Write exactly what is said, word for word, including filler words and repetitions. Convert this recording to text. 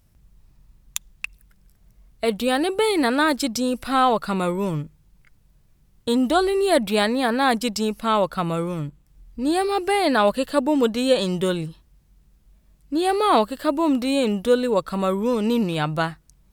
Aduane bɛn na na agye din paa wɔ Cameroon? Ndoli ne aduane a na agye din paa wɔ Cameroon. Nneɛma bɛn na wɔkeka bɔ mu de yɛ ndoli? Nneɛma a wɔkeka bɔ mu de yɛ ndoli wɔ Cameroon ne nnuaba.